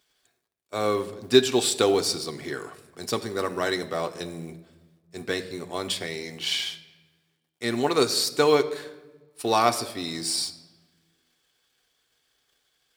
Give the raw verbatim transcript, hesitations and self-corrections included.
of digital stoicism here, and something that I'm writing about in, in Banking on Change. And one of the Stoic philosophies